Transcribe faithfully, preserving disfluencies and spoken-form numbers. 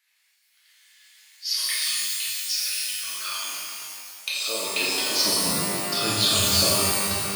cent quatre-vingt-quinze par an, quatre-vingt-quinze pour cent quand même. Très vite sur la soirée.